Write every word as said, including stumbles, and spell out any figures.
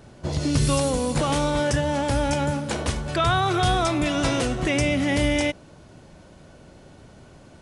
दोबारा कहाँ मिलते हैं।